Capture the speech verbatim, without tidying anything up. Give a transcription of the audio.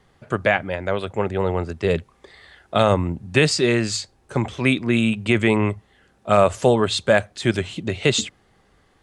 for Batman. That was like one of the only ones that did. Um, this is completely giving uh, full respect to the the history